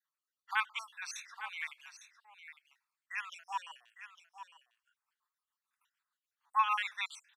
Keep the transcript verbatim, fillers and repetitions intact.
have been destroyed in the world by this